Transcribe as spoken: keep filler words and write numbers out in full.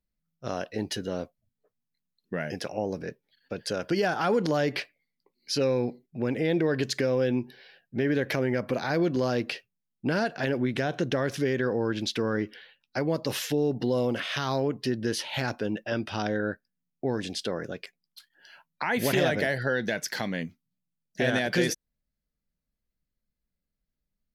uh, into the right into all of it. But uh, but yeah, I would like so when Andor gets going, maybe they're coming up, but I would like not. I know we got the Darth Vader origin story. I want the full blown. How did this happen? Empire origin story. Like I feel happened? like I heard that's coming, yeah, and that they